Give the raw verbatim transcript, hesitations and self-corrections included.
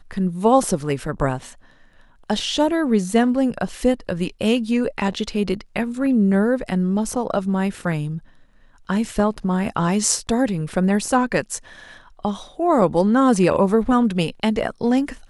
convulsively for breath. A shudder resembling a fit of the ague agitated every nerve and muscle of my frame. I felt my eyes starting from their sockets. A horrible nausea overwhelmed me, and at length